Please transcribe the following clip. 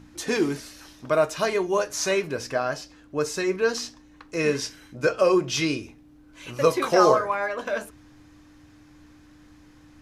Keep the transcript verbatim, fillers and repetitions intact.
tooth. But I'll tell you what saved us, guys. What saved us is the O G, the, the two dollar wireless.